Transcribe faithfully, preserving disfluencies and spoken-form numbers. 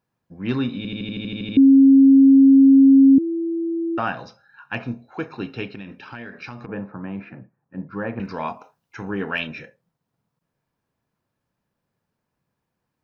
really easy styles, I can quickly take an entire chunk of information and drag and drop to rearrange it.